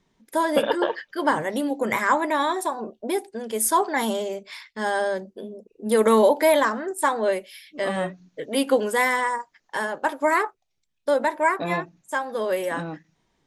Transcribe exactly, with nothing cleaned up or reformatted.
Thôi thì cứ cứ bảo là đi mua quần áo với nó, xong biết cái shop này ờ, nhiều đồ ok lắm, xong rồi ờ, Ừ. đi cùng ra, ờ, bắt Grab, tôi bắt Grab nhá, Ừ. xong rồi ờ, Ừ.